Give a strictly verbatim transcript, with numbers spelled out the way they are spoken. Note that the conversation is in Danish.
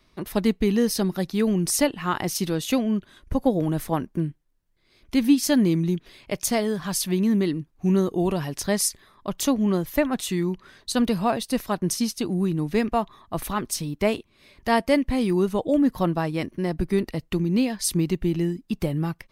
fra det billede, som regionen selv har af situationen på coronafronten. Det viser nemlig, at tallet har svinget mellem et hundrede og otteoghalvtreds og to hundrede og femogtyve som det højeste fra den sidste uge i november og frem til i dag, der er den periode, hvor omikron-varianten er begyndt at dominere smittebilledet i Danmark.